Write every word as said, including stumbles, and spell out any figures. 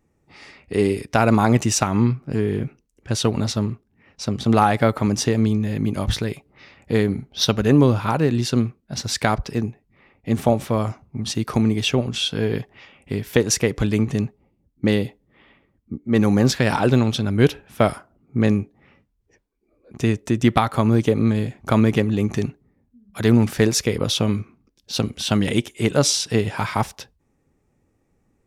øh, der er der mange af de samme øh, personer, som, som, som liker og kommenterer mine, mine opslag. Øh, så på den måde har det ligesom altså, skabt en, en form for man sige, kommunikationsfællesskab øh, øh, fællesskab på LinkedIn med, med nogle mennesker, jeg aldrig nogensinde har mødt før, men det, det, de er bare kommet igennem, øh, kommet igennem LinkedIn. Og det er jo nogle fællesskaber, som, som, som jeg ikke ellers øh, har haft.